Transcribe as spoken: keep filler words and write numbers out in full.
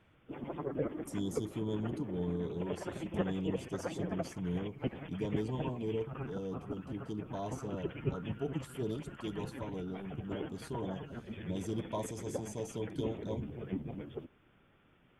Sim, esse filme é muito bom. Eu, eu assisti também, lembro de ter assistido no cinema. E da mesma maneira é, que Dunkirk ele passa, é um pouco diferente, porque, igual você fala, ele é em primeira pessoa, né? Mas ele passa essa sensação que é um, é um